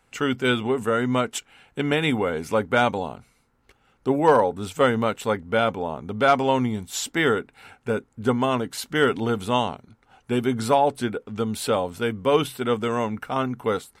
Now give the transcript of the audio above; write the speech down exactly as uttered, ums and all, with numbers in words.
Truth is, we're very much, in many ways, like Babylon. The world is very much like Babylon. The Babylonian spirit, that demonic spirit, lives on. They've exalted themselves. They've boasted of their own conquest